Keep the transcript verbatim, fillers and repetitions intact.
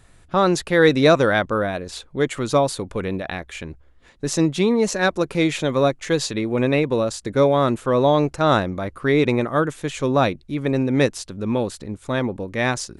Hans carried the other apparatus, which was also put into action. This ingenious application of electricity would enable us to go on for a long time by creating an artificial light even in the midst of the most inflammable gases.